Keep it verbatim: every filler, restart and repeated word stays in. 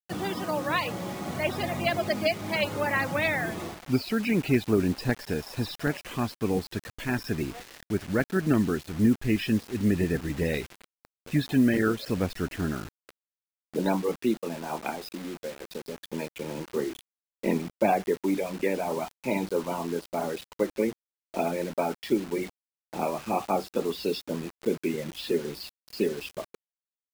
Constitutional right. They shouldn't be able to dictate what I wear. The surging caseload in Texas has stretched hospitals to capacity, with record numbers of new patients admitted every day. Houston Mayor Sylvester Turner. The number of people in our I C U beds has exponentially increased. In fact, if we don't get our hands around this virus quickly, uh, in about two weeks, our hospital system could be in serious, serious trouble.